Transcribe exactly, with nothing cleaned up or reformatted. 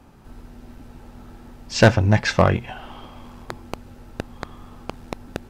Seven, next fight.